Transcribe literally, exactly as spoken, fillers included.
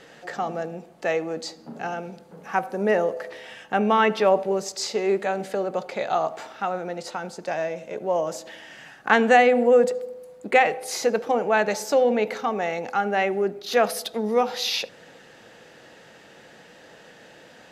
come and they would um, have the milk. And my job was to go and fill the bucket up, however many times a day it was. And they would get to the point where they saw me coming and they would just rush